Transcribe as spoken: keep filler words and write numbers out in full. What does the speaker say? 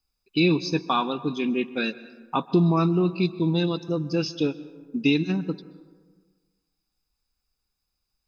कि उससे पावर को जनरेट करे। अब तुम मान लो कि तुम्हें मतलब जस्ट देना है तो